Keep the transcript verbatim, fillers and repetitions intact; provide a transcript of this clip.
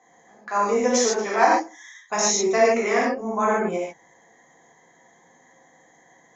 Gaudint del seu treball, facilitant i creant un bon ambient.